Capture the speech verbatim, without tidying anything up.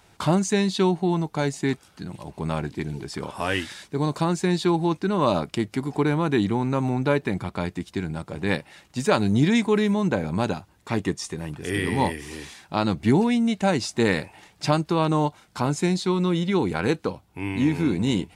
感染症法の改正っていうのが行われているんですよ、はい、でこの感染症法っていうのは結局これまでいろんな問題点抱えてきている中で、実はあのに類ご類問題はまだ解決してないんですけども、えー、あの病院に対してちゃんとあの感染症の医療をやれというふうに